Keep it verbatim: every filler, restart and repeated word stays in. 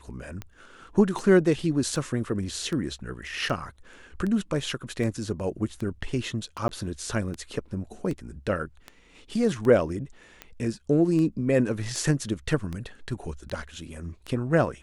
men, who declared that he was suffering from a serious nervous shock, produced by circumstances about which their patient's obstinate silence kept them quite in the dark, he has rallied, as only men of his sensitive temperament, to quote the doctors again, can rally.